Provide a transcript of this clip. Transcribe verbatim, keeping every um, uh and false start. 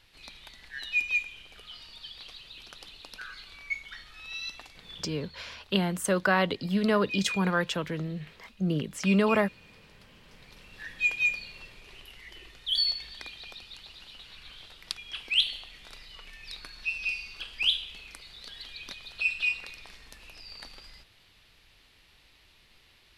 do. And so, God, you know what each one of our children needs. You know what our